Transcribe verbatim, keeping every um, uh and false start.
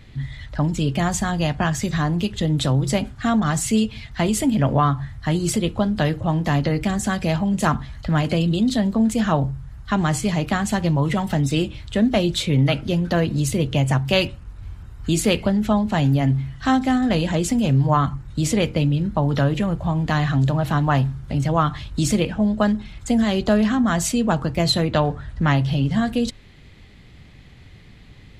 統治加沙嘅巴勒斯坦激進組織哈馬斯喺星期六話，喺以色列軍隊擴大對加沙嘅空襲同埋地面進攻之後，哈馬斯喺加沙嘅武裝分子準備全力應對以色列嘅襲擊。以色列軍方發言人哈加里喺星期五話，以色列地面部隊將會擴大行動嘅範圍，並且話以色列空軍正係對哈馬斯挖掘嘅隧道同埋其他基礎